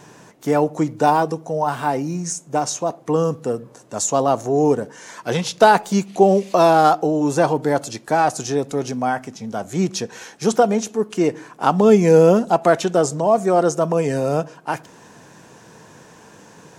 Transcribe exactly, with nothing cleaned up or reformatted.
que é o cuidado com a raiz da sua planta, da sua lavoura. A gente está aqui com uh, o Zé Roberto de Castro, diretor de marketing da Vitia, justamente porque amanhã, a partir das nove horas da manhã, aqui